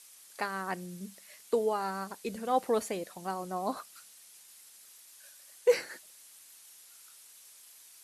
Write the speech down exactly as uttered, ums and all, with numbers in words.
การตัว internal process ของเราเนาะ